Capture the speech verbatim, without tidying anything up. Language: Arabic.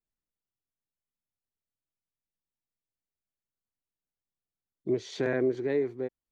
مش مش جاي في بالي.